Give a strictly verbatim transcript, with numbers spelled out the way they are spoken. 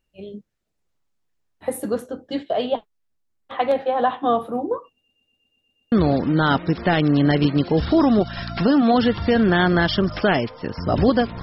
ال- بحس جوزة الطيب في اي حاجه فيها لحمه مفرومه. Ну, на питанні навідників форуму ви можете на нашому сайті Свобода.